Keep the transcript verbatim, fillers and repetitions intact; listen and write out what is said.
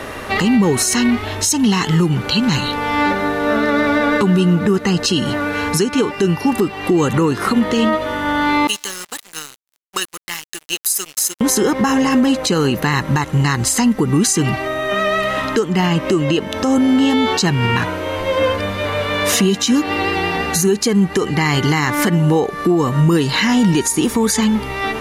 cái màu xanh, xanh lạ lùng thế này. Ông Minh đua tay chỉ, giới thiệu từng khu vực của đồi không tên. Peter bất ngờ bởi một đài tưởng niệm sừng sững giữa bao la mây trời và bạt ngàn xanh của núi rừng. Tượng đài tưởng niệm tôn nghiêm trầm mặc. Phía trước, dưới chân tượng đài là phần mộ của mười hai liệt sĩ vô danh.